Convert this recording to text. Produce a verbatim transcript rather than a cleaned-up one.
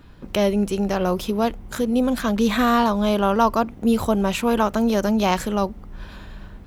แกจริงๆแต่เราคิดว่าคือนี่มันครั้งที่ห้าแล้วไงแล้วเราก็มีคนมาช่วยเราตั้งเยอะตั้งแยะคือเรา